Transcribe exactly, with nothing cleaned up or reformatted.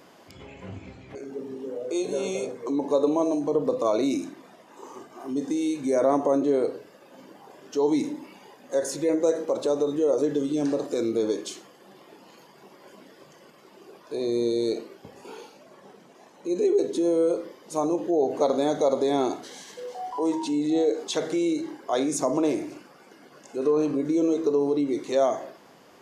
ਇਹ ਜੀ ਮੁਕੱਦਮਾ ਨੰਬਰ ਬਤਾਲੀ ਮਿਤੀ ਗਿਆਰਾਂ ਪੰਜ ਚੌਵੀ ਐਕਸੀਡੈਂਟ ਦਾ ਇੱਕ ਪਰਚਾ ਦਰਜ ਹੋਇਆ ਸੀ ਡਿਵੀਜ਼ਨ ਨੰਬਰ ਤਿੰਨ ਦੇ ਵਿੱਚ। ਤੇ ਇਹਦੇ ਵਿੱਚ ਸਾਨੂੰ ਭੋਗ ਕਰਦਿਆਂ ਕਰਦਿਆਂ ਕੋਈ ਚੀਜ਼ ਛੱਕੀ ਆਈ ਸਾਹਮਣੇ। ਜਦੋਂ ਅਸੀਂ ਵੀਡੀਓ ਨੂੰ ਇੱਕ ਦੋ ਵਾਰੀ ਵੇਖਿਆ